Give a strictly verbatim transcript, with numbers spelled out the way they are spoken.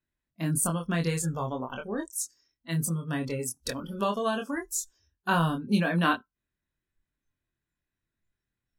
And some of my days involve a lot of words, and some of my days don't involve a lot of words. Um, you know, I'm not